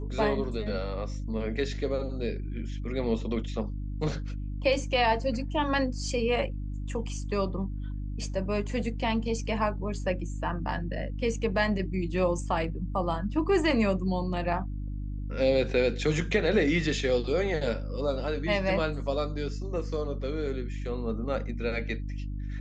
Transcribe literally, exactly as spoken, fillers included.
Güzel olurdu Bence. ya aslında. Keşke ben de süpürgem olsa da uçsam. Keşke ya çocukken ben şeyi çok istiyordum. İşte böyle çocukken keşke Hogwarts'a gitsem ben de. Keşke ben de büyücü olsaydım falan. Çok özeniyordum onlara. Evet, evet. Çocukken hele iyice şey oluyorsun ya. Ulan hani bir ihtimal Evet. mi falan diyorsun da sonra tabii öyle bir şey olmadığını idrak ettik.